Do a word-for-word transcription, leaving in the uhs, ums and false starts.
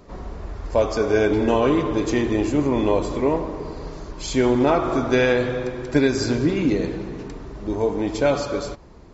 față de noi, de cei din jurul nostru, și un act de trezvie duhovnicească.